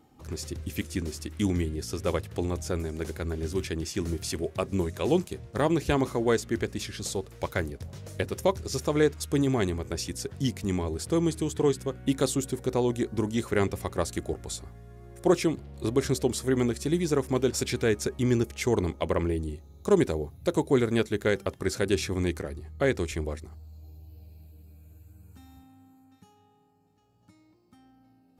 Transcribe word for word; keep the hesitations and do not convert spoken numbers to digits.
эффективности и умении создавать полноценное многоканальное звучание силами всего одной колонки, равных Yamaha уай эс пи пять тысяч шестьсот, пока нет. Этот факт заставляет с пониманием относиться и к немалой стоимости устройства, и к отсутствию в каталоге других вариантов окраски корпуса. Впрочем, с большинством современных телевизоров модель сочетается именно в черном обрамлении. Кроме того, такой колер не отвлекает от происходящего на экране, а это очень важно.